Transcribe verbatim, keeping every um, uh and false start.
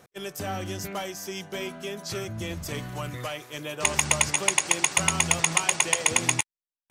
An Italian spicy bacon chicken. Take one bite and it all starts clicking. Crown of my day.